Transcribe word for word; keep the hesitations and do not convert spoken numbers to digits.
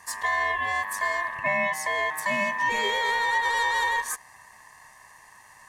Spirits and persecuted.